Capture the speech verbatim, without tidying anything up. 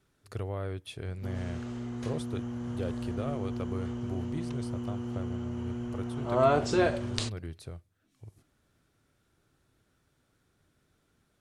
Відкривають не просто дядьки, да, от аби був бізнес, а там хай вони працюють, а це... не занурюються.